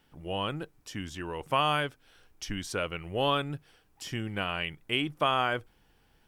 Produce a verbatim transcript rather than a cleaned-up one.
one two zero five two seven one two nine eight five.